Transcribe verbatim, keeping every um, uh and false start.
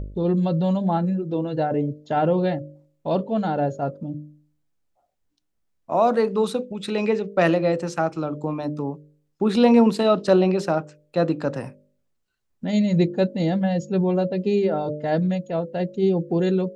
तो मत दोनों मानी तो दोनों जा रही, चार हो गए। और कौन आ रहा है साथ में? और एक दो से पूछ लेंगे, जब पहले गए थे साथ लड़कों में तो पूछ लेंगे उनसे और चल लेंगे साथ, क्या दिक्कत है। नहीं नहीं दिक्कत नहीं है, मैं इसलिए बोल रहा था कि कैब में क्या होता है कि वो पूरे लोग